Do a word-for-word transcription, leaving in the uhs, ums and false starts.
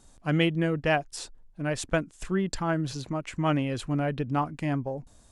I made no debts, and I spent three times as much money as when I did not gamble.